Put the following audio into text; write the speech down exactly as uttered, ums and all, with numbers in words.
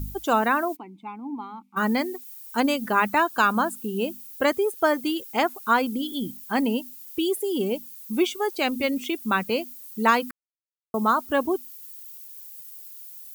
ચોરાણું પંચાણુંમાં આનંદ અને ગાટા કામસ્કીએ પ્રતિસ્પર્ધી એફઆઈડીઈ અને પીસીએ વિશ્વ ચેમ્પિયનશિપ માટે લાયકાતમાં પ્રભુત્વ